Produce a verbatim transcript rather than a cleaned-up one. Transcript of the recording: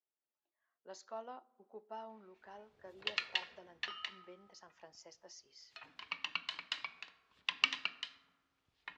L'escola ocupà un local que havia estat de l'antic convent de Sant Francesc d'Assís.